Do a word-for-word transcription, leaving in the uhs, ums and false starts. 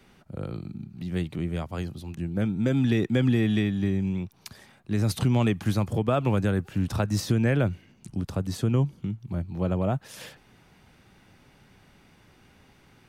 Euh, il, va, il va y avoir par exemple du, même, même, les, même les, les, les, les instruments les plus improbables, on va dire les plus traditionnels ou traditionnels. Hum, ouais, voilà, voilà.